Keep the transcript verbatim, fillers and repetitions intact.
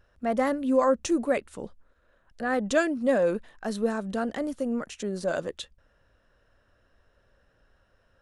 Madame, you are too grateful, and I don't know as we have done anything much to deserve it.